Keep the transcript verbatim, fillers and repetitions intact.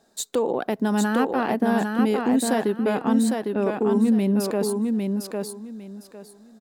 Stå, at når man arbejder, Stå, at når man arbejder med udsatte børn, udsatte børn og unge menneskers, unge menneskers